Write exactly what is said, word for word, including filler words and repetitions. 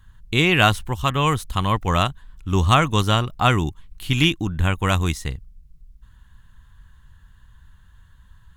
এই ৰাজপ্ৰসাদৰ স্থানৰ পৰা লোহাৰ গজাল আৰু খিলি উদ্ধাৰ কৰা হৈছে।